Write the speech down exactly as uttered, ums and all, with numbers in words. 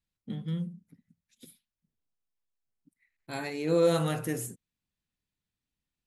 Uhum. Ah, eu amo artes...